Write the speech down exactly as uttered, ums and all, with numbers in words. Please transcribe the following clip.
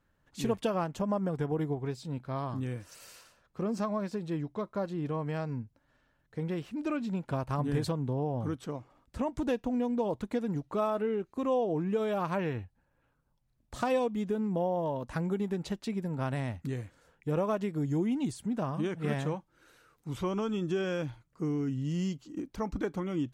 실업자가 예. 한 천만 명 돼버리고 그랬으니까 예. 그런 상황에서 이제 유가까지 이러면 굉장히 힘들어지니까 다음 예. 대선도 그렇죠. 트럼프 대통령도 어떻게든 유가를 끌어올려야 할 타협이든 뭐 당근이든 채찍이든 간에 예. 여러 가지 그 요인이 있습니다. 예, 그렇죠. 예. 우선은 이제 그 이 트럼프 대통령이